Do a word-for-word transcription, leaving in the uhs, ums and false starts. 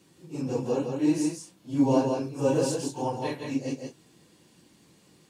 In the workplace, you are encouraged to contact the